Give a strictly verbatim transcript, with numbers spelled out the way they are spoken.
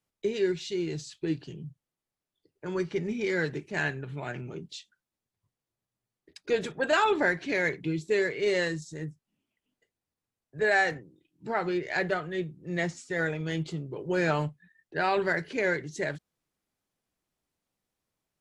he or she is speaking, and we can hear the kind of language. Because with all of our characters, there is that I probably I don't need necessarily mention, but well, that all of our characters have